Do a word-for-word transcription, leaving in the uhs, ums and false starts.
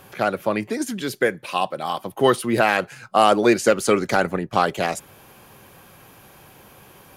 Kind of Funny. Things have just been popping off. Of course, we have uh, the latest episode of the Kind of Funny podcast.